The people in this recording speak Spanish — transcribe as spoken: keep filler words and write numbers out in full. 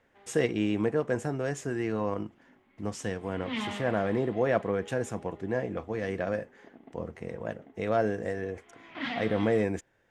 Sí, y me quedo pensando eso y digo, no sé, bueno, si llegan a venir voy a aprovechar esa oportunidad y los voy a ir a ver. Porque, bueno, igual el Iron Maiden